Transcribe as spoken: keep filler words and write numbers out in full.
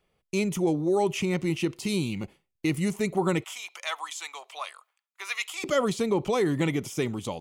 into a world championship team if you think we're going to keep every single player. Because if you keep every single player, you're going to get the same result